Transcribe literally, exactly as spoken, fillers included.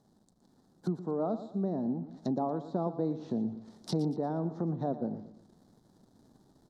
who for us men and our salvation came down from heaven,